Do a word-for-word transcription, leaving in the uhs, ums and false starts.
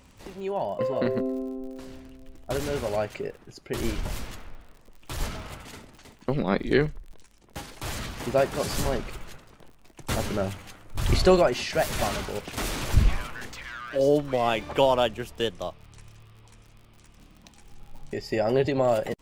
new art as well. I don't know if I like it. It's pretty. I don't like you. He's like got some like. I don't know. He's still got his Shrek banner, but. Oh my god! I just did that. You see, I'm gonna do my.